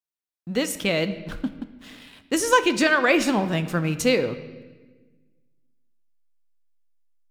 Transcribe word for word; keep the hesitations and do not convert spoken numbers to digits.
this kid, this is like a generational thing for me too.